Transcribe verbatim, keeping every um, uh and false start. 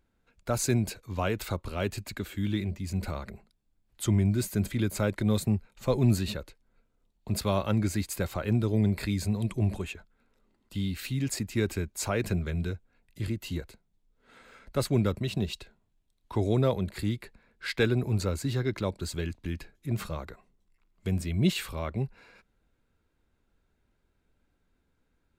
Das sind weit verbreitete Gefühle in diesen Tagen. Zumindest sind viele Zeitgenossen verunsichert. Und zwar angesichts der Veränderungen, Krisen und Umbrüche. Die viel zitierte Zeitenwende irritiert. Das wundert mich nicht. Corona und Krieg stellen unser sicher geglaubtes Weltbild in Frage. Wenn Sie mich fragen,